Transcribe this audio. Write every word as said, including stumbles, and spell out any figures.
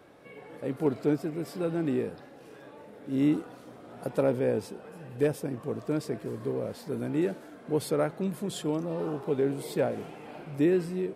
a importância da cidadania. E, através dessa importância que eu dou à cidadania, mostrar como funciona o Poder Judiciário, desde